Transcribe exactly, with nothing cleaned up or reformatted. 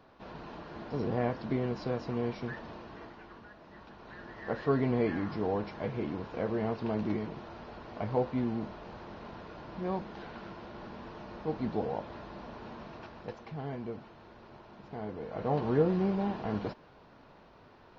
Does it have to be an assassination? I friggin' hate you, George. I hate you with every ounce of my being. I hope you... I hope... hope you blow up. That's kind of... That's kind of it. I don't really mean that. I'm just...